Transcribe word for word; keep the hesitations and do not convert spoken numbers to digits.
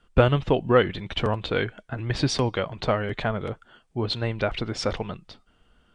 Burnhamthorpe Road in Toronto and Mississauga, Ontario, Canada was named after this settlement.